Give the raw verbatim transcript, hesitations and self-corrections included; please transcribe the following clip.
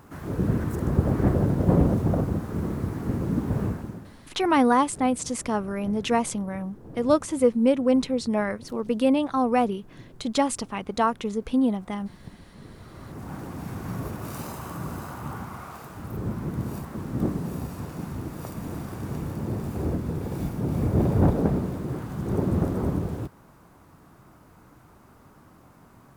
After my last night's discovery in the dressing room, it looks as if Midwinter's nerves were beginning already to justify the doctor's opinion of them.